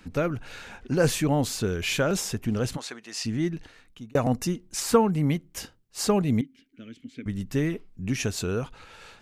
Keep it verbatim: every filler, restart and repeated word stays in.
L'assurance chasse, c'est une responsabilité civile qui garantit sans limite, sans limite la responsabilité du chasseur.